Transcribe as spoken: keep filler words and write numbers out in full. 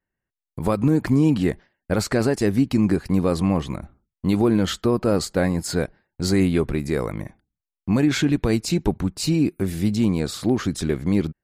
В одной книге рассказать о викингах невозможно. Невольно что-то останется за ее пределами. Мы решили пойти по пути введения слушателя в мир